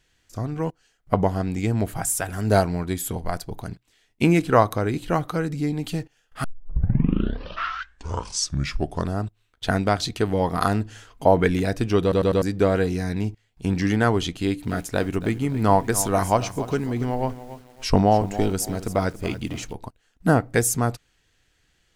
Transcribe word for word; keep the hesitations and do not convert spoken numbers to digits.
داستان رو و با همدیگه مفصلا در موردش صحبت بکنیم. این یک راهکاره. یک راهکار دیگه اینه که تقسیمش بکنم چند بخشی که واقعا قابلیت جداسازی داره. یعنی اینجوری نباشه که یک مطلبی رو بگیم ناقص رهاش بکنیم بگیم آقا شما توی قسمت بعد پیگیریش بکن. نه، قسمت